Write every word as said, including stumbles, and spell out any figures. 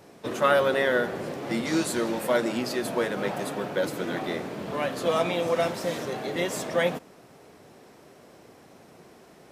Trial and error, the user will find the easiest way to make this work best for their game. Right, so I mean what I'm saying is that it is strength